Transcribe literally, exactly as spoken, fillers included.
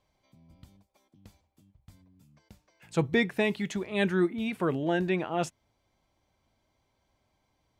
So big thank you to Andrew E. for lending us